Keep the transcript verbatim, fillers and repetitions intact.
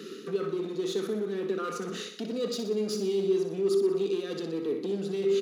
अभी आप देख लीजिए शेफील्ड यूनाइटेड आर्सेनल कितनी अच्छी विनिंग्स ली है ये वीओ स्पोर्ट की एआई जनरेटेड टीम्स ने,